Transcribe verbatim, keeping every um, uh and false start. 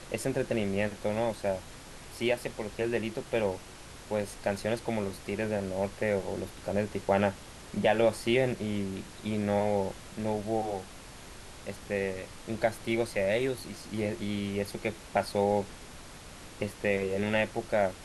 es entretenimiento, ¿no? O sea, sí hace apología del delito, pero pues canciones como Los Tigres del Norte o Los Tucanes de Tijuana ya lo hacían y, y no, no hubo este un castigo hacia ellos y, y, y eso que pasó este en una época